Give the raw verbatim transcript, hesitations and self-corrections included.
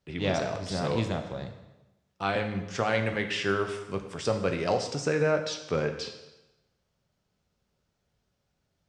He yeah, was out. He's not, so he's not playing. I'm trying to make sure, look for somebody else to say that, but